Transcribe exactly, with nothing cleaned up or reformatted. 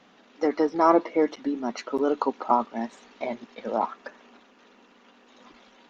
There does not appear to be much political progress in Iraq.